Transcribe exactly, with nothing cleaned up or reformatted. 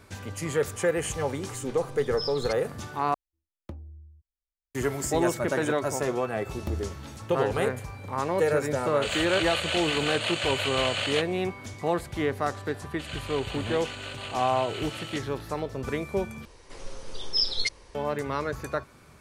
Čiže v čerešňových súdoch päť rokov zraje? A... Čiže musí jasné, takže asi aj voňa aj chuť bude. To bol med? Áno, černincové píre. Ja som použil med tuto z pienín. Horský je fakt špecifický svojou chuťou a ucítiš ho v samotnom drinku. Pohári máme si tak